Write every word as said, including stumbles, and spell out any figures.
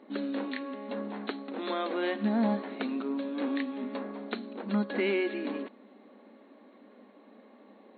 මවනා හිඟුම් නොතේරි